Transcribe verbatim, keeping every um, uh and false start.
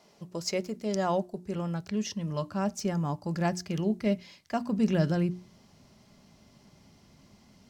posjetitelja okupilo na ključnim lokacijama oko gradske luke kako bi gledali